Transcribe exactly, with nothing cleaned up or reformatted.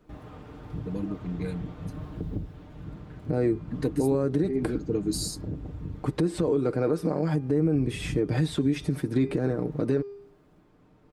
ده برضه كان جامد. ايوه. انت بتسمع هو ايه غير دريك، ترافيس؟ كنت لسه هقول لك انا بسمع واحد دايما مش بحسه بيشتم في دريك يعني، او دايما